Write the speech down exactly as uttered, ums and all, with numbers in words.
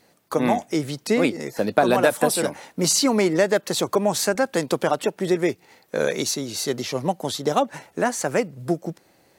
Comment mmh. éviter... Oui, ça n'est pas l'adaptation. La Mais si on met l'adaptation, comment on s'adapte à une température plus élevée euh, et c'est, c'est des changements considérables, là, ça va être beaucoup